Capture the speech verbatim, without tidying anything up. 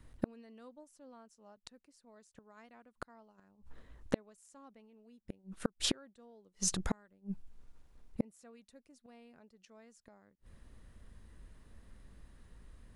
And when the noble Sir Launcelot took his horse to ride out of Carlisle, there was sobbing and weeping for pure dole of his departing. And so he took his way unto Joyous Gard,